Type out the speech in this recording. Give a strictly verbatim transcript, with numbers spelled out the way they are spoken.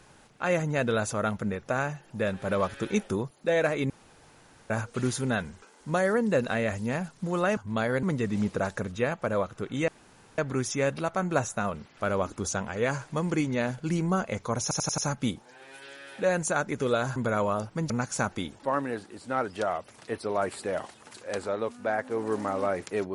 Ayahnya adalah seorang pendeta, dan pada waktu itu, daerah ini adalah pedusunan. Myron dan ayahnya mulai Myron menjadi mitra kerja pada waktu ia berusia delapan belas tahun. Pada waktu sang ayah memberinya lima ekor sapi. Dan saat itulah berawal menternak sapi. Farming is it's not a job, it's a lifestyle. As I look back over my life, it